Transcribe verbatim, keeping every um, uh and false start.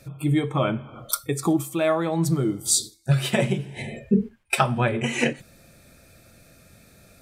I'll give you a poem. It's called Flareon's Moves. Okay. Can't wait.